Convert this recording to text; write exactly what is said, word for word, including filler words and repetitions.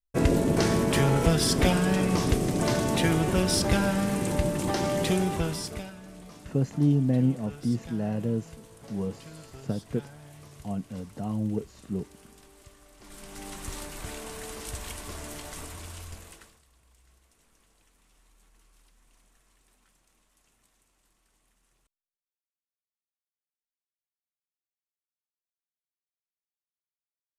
To the sky, to the sky, to the sky. Firstly, many of these ladders were sited on a downward slope.